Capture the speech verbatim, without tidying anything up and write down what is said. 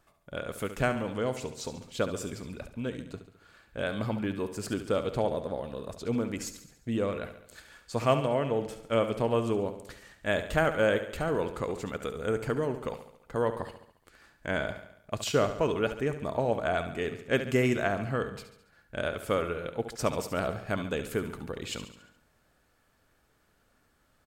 För Cameron, vad jag har förstått som, kände sig liksom rätt nöjd. Men han blir då till slut övertalad av Arnold att jo men visst, vi gör det. Så han och Arnold övertalade då eh, Car- eh, Carolco, som heter, eller Carolco, Carolco eh, att köpa då rättigheterna av Anne Gale, eller Gale Anne Hurd eh, för, och tillsammans med Hemdale Film Corporation.